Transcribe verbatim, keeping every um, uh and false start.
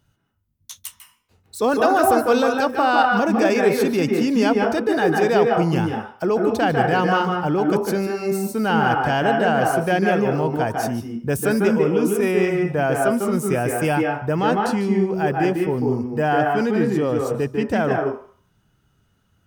Tsohon ɗan wasan ƙwallon ƙafa marigayi Rashid Yakini ya fitar da Najeriya kunya a lokuta da dama a lokacin suna tare da su Daniel Omokachi da Sunday Oliseh da Samson Siasia da Matthew Adefonu da Finidi George da Peter